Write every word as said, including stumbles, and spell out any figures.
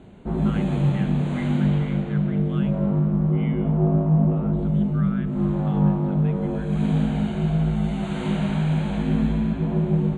nine to ten. We appreciate every like, view, uh, subscribe, comment, so thank you very much.